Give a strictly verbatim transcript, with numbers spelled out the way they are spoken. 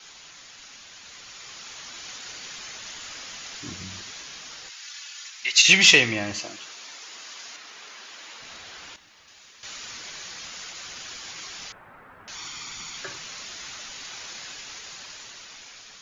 Geçici bir şey mi yani sence?